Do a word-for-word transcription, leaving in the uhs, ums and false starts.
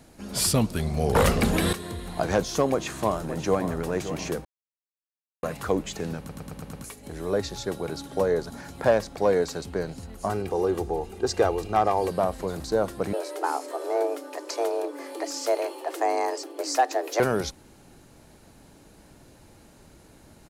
something more. I've had so much fun enjoying the relationship I've coached in the his relationship with his players, past players, has been unbelievable. This guy was not all about for himself, but he was about for me, the team, the city, the fans. He's such a generous